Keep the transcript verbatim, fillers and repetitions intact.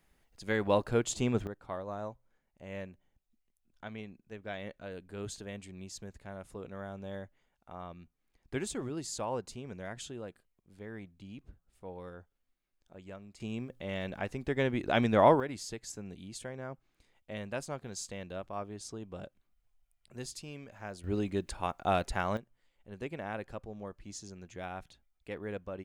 It's a very well-coached team with Rick Carlisle. And, I mean, they've got a ghost of Andrew Neesmith kind of floating around there. Um, they're just a really solid team, and they're actually, like, very deep for a young team. And I think they're going to be – I mean, they're already sixth in the East right now. And that's not going to stand up, obviously, but this team has really good ta- uh, talent. And if they can add a couple more pieces in the draft, get rid of Buddy